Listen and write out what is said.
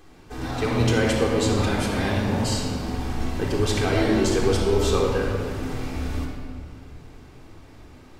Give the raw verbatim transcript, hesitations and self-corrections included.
The only tracks probably sometimes from animals. Like there was coyotes, there was wolves out there.